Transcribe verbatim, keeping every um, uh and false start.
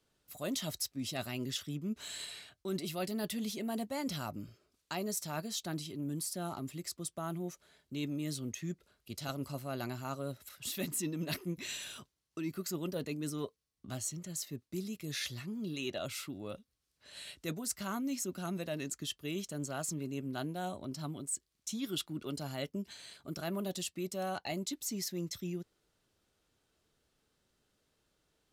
Freundschaftsbücher reingeschrieben und ich wollte natürlich immer eine Band haben. Eines Tages stand ich in Münster am Flixbus-Bahnhof, neben mir so ein Typ, Gitarrenkoffer, lange Haare, Schwänzchen im Nacken. Und ich gucke so runter und denke mir so, was sind das für billige Schlangenlederschuhe? Der Bus kam nicht, so kamen wir dann ins Gespräch, dann saßen wir nebeneinander und haben uns tierisch gut unterhalten. Und drei Monate später ein Gypsy-Swing-Trio.